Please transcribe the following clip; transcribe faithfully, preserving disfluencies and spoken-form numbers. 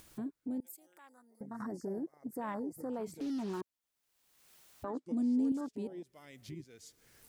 मोनसे कानननि बाहागो जाय सोलायस्लु नङा। मोननैल' बिट